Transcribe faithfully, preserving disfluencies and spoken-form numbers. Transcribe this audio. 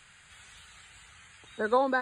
They're going back.